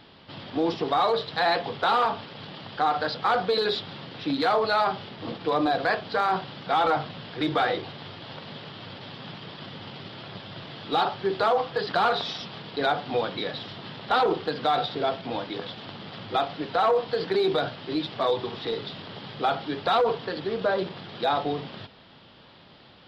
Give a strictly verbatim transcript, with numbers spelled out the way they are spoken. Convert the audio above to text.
Mūsu valsts ēku tā, kā tas atbilst šī jaunā un tomēr vecā kara gribai. Latviju tautas gars ir atmodies. Tautas gars ir atmodies. Latviju tautas griba ir izpaudusies. Latviju tautas gribai jābūt